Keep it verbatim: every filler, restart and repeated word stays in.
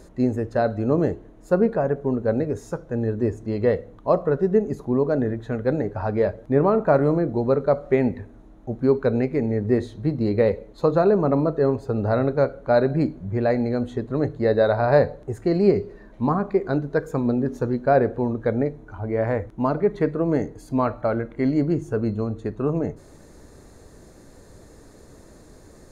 तीन से चार दिनों में सभी कार्य पूर्ण करने के सख्त निर्देश दिए गए और प्रतिदिन स्कूलों का निरीक्षण करने कहा गया। निर्माण कार्यों में गोबर का पेंट उपयोग करने के निर्देश भी दिए गए। शौचालय मरम्मत एवं संधारण का कार्य भी भिलाई निगम क्षेत्र में किया जा रहा है। इसके लिए माह के अंत तक संबंधित सभी कार्य पूर्ण करने कहा गया है। मार्केट क्षेत्रों में स्मार्ट टॉयलेट के लिए भी सभी जोन क्षेत्रों में